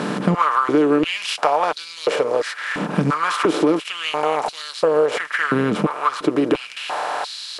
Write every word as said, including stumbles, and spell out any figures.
However, they remain stolid and motionless, and the mistress lived to renew and inquire for her superiors what was to be done.